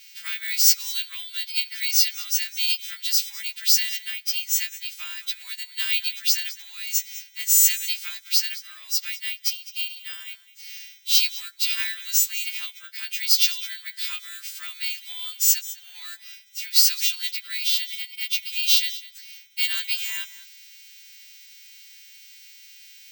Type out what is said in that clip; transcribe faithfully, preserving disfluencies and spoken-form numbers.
Primary school enrollment increased in Mozambique from just forty percent in nineteen seventy-five to more than ninety percent of boys and seventy-five percent of girls by nineteen eighty-nine. She worked tirelessly to help her country's children recover from a long civil war through social integration and education. And on behalf